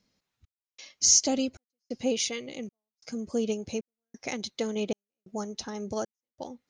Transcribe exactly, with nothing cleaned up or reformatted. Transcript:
Study participation involves completing paperwork and donating a one-time blood sample.